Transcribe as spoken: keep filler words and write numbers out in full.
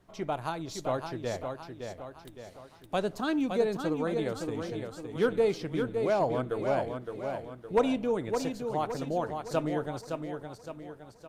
you about how you start your day. By the time you get into the radio station, your day should be well underway. What are you doing at six o'clock in the morning? Some of you are going to, some of you are going to, some of you are going to.